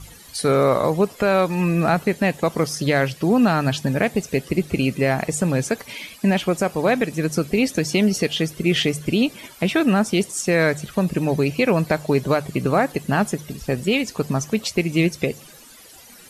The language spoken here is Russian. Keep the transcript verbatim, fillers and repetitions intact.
Вот э, ответ на этот вопрос я жду на наш номера пять пять три три для смс-ок и наш WhatsApp и Viber девятьсот три сто семьдесят шестьдесят три шестьдесят три. А еще у нас есть телефон прямого эфира, он такой два три два пятнадцать пятьдесят девять, код Москвы четыреста девяносто пять.